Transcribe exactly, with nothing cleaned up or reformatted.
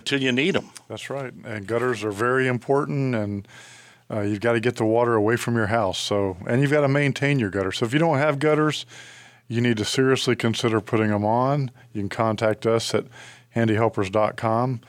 till you need them. That's right. And gutters are very important, and uh, you've got to get the water away from your house. So, and you've got to maintain your gutters. So if you don't have gutters, you need to seriously consider putting them on. You can contact us at handy helpers dot com.